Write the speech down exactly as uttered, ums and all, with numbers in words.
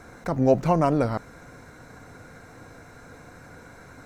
กับงบเท่านั้นเหรอครับ